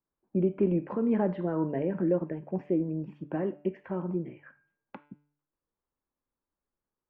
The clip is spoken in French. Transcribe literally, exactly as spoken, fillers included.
Il est élu premier adjoint au maire lors d'un conseil municipal extraordinaire.